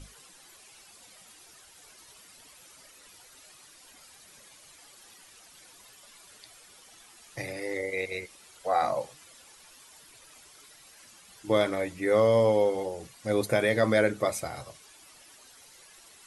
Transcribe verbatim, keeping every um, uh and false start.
Eh, wow. Bueno, yo me gustaría cambiar el pasado.